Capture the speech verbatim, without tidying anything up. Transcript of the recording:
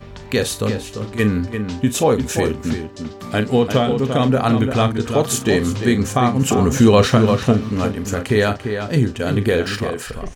Gestern in die Zeugen fehlten. Ein Urteil bekam der Angeklagte trotzdem. Wegen Fahrens ohne Führerschein und Trunkenheit im Verkehr erhielt er eine Geldstrafe.